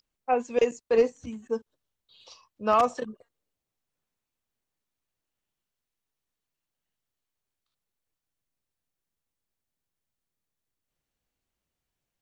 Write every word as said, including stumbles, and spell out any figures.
Às vezes precisa. Nossa,